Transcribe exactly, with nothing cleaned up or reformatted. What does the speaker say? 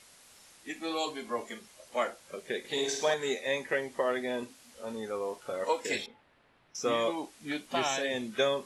it will all be broken apart. Okay, can you explain the anchoring part again? I need a little clarification. Okay. So you, you tie, you're saying don't